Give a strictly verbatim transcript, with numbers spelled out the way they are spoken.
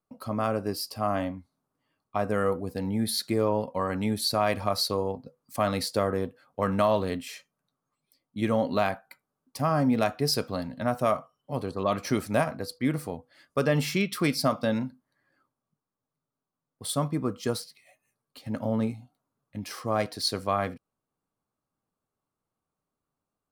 come out of this time either with a new skill or a new side hustle finally started or knowledge, you don't lack time, you lack discipline. And I thought, oh, there's a lot of truth in that. That's beautiful. But then she tweets something. Well, some people just can only and try to survive